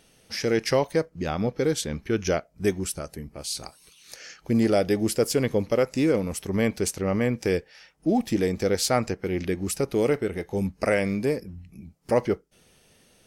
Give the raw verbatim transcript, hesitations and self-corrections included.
conoscere ciò che abbiamo per esempio già degustato in passato. Quindi la degustazione comparativa è uno strumento estremamente utile e interessante per il degustatore, perché comprende proprio